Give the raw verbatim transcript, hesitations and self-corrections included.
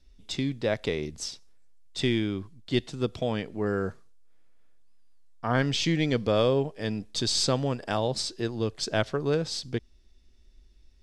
two decades to get to the point where I'm shooting a bow and to someone else it looks effortless.